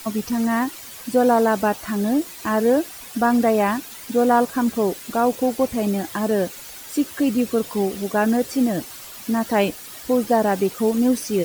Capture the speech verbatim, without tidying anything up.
बिथाङा जलालाबाद थाङो आरो बांदाया जलाल खानखौ गावखौ गथायनो आरो सिख खैदिफोरखौ हगारनो थिनो, नाथाय फौजदारा बेखौ नेवसियो।